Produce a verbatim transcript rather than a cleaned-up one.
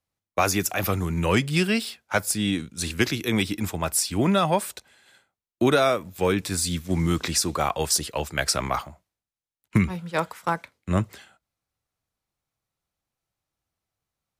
War sie jetzt einfach nur neugierig? Hat sie sich wirklich irgendwelche Informationen erhofft? Oder wollte sie womöglich sogar auf sich aufmerksam machen? Hm. Habe ich mich auch gefragt. Ne?